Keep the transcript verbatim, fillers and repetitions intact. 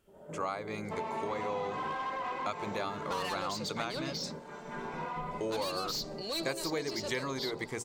driving the coil up and down or around the magnet, or that's the way that we generally do it because